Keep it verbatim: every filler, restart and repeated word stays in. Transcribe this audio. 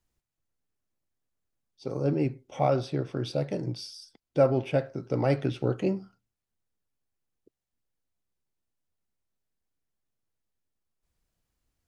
So let me pause here for a second and double check that the mic is working.